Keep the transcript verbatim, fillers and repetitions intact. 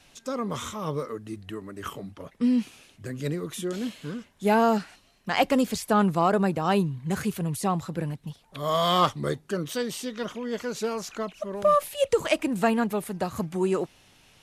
Daarom 'n gawe ou die dominee Gompa. Mm. Dink jy nie ook so nie? Huh? Ja, maar ek kan nie verstaan waarom hy daai niggie van hom saamgebring het nie. Ag, my kind, sy is seker goeie geselskap vir hom. Pa weet tog ek en Wynand wil vandag gebooie op